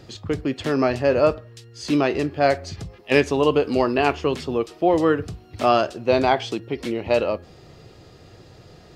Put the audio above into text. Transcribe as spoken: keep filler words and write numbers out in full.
Just quickly turn my head up, see my impact, and it's a little bit more natural to look forward uh, than actually picking your head up.